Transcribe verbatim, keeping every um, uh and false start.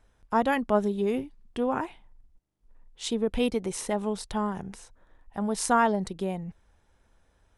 I don't bother you, do I?" She repeated this several times, and was silent again.